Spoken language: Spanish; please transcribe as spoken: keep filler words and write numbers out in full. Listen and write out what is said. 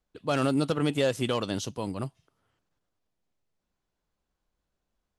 Bueno, no, no te permitía decir orden, supongo, ¿no?